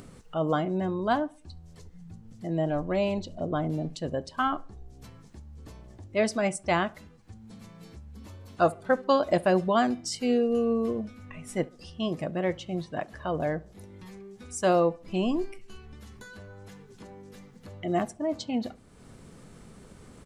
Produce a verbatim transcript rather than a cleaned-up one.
align them left, and then arrange, align them to the top. There's my stack of purple. If I want to, I said pink, I better change that color. So pink, and that's gonna change